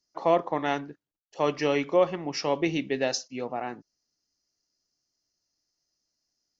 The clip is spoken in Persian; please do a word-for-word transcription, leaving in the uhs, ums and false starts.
کار کنند تا جایگاه مشابهی به دست بیاورند.